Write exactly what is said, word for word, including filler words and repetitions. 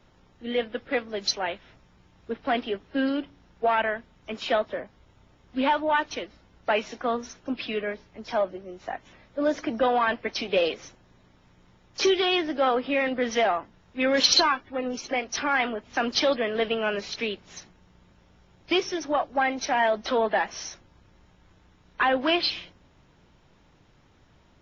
We live the privileged life, with plenty of food, water, and shelter. We have watches, bicycles, computers, and television sets. The list could go on for two days. Two days ago here in Brazil, we were shocked when we spent time with some children living on the streets. This is what one child told us. I wish